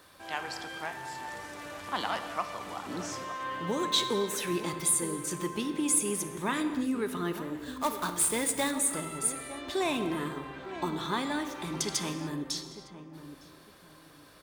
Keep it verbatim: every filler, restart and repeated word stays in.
Aristocrats. I like proper ones. Watch all three episodes of the B B C's brand new revival of Upstairs Downstairs, playing now on High Life Entertainment.